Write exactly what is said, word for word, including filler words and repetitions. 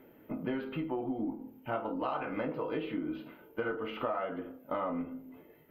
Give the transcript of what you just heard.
There's people who have a lot of mental issues that are prescribed um,